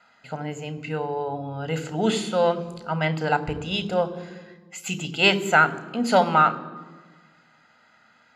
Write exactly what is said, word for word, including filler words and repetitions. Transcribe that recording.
come ad esempio reflusso, aumento dell'appetito, stitichezza, insomma